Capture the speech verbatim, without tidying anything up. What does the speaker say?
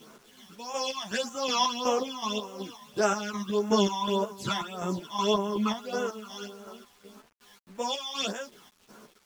با هزاران درد و ماتم آمدم با